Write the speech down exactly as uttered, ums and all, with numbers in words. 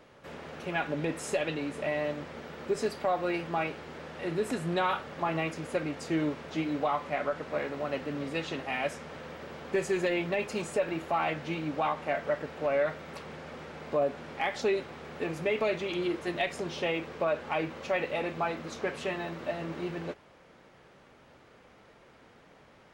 came out in the mid seventies, and this is probably my, this is not my nineteen seventy-two G E Wildcat record player, the one that the musician has. This is a nineteen seventy-five G E Wildcat record player, but actually it was made by G E. It's in excellent shape, but I try to edit my description and, and even the